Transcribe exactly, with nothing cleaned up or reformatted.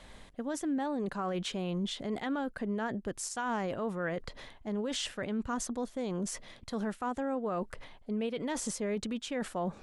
It was a melancholy change, and Emma could not but sigh over it, and wish for impossible things, till her father awoke, and made it necessary to be cheerful.